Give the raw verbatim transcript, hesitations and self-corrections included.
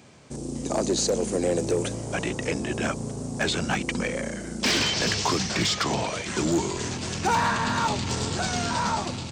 I'll just settle for an antidote. But it ended up as a nightmare that could destroy the world. Help! Help!